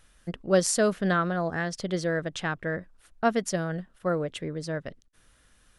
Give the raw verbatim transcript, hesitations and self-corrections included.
was so phenomenal as to deserve a chapter of its own, for which we reserve it.